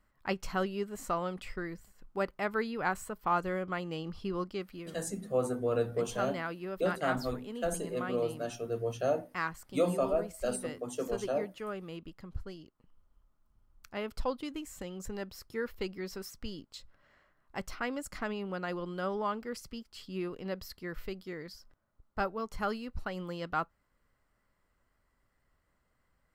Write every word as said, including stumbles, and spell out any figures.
I tell you the solemn truth. Whatever you ask the Father in my name, he will give you. کسی تازه وارد باشد یا تنها کسی ابراز نشده باشد یا فقط دست و پاچه باشد I have told you these things in obscure figures of speech. A time is coming when I will no longer speak to you in obscure figures, but will tell you plainly about